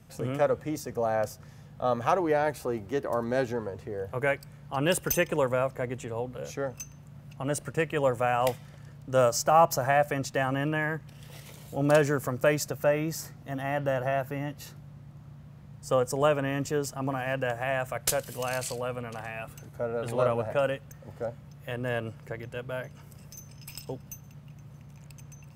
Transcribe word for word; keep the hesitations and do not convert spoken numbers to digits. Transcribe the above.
actually mm-hmm. cut a piece of glass. Um, how do we actually get our measurement here? Okay, on this particular valve, can I get you to hold that? Sure. On this particular valve, the stop's a half inch down in there. We'll measure from face to face and add that half inch. So it's eleven inches. I'm gonna add that half. I cut the glass eleven and a half. You cut it is what I would cut it. Okay. And then, can I get that back? Oh.